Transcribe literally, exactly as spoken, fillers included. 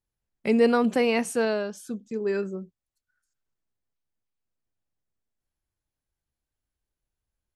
Ainda não tem essa subtileza.